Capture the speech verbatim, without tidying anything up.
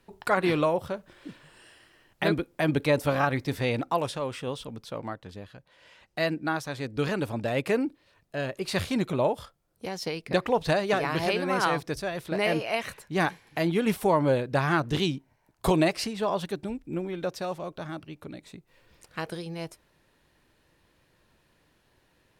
cardiologe. En, be- en bekend van Radio T V en alle socials, om het zo maar te zeggen. En naast haar zit Dorende van Dijken. Uh, ik zeg gynaecoloog. Jazeker. Dat klopt, hè? Ja, ja ik begin helemaal. ineens even te twijfelen. Nee, en, echt. Ja, en jullie vormen de H drie Connectie, zoals ik het noem. Noemen jullie dat zelf ook, de H drie Connectie? H drie net.